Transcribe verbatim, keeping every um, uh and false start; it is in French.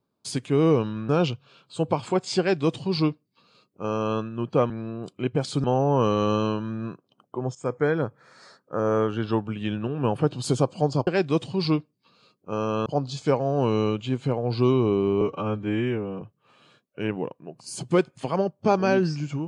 c'est que euh, les personnages sont parfois tirés d'autres jeux, euh, notamment les personnages, euh, comment ça s'appelle, euh, j'ai déjà oublié le nom, mais en fait c'est ça prend ça tiré d'autres jeux, euh, prendre différents euh, différents jeux euh, indés, euh, et voilà. Donc ça peut être vraiment pas mal du tout.